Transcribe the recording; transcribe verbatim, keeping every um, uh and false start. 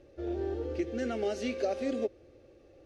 कितने नमाजी काफिर हो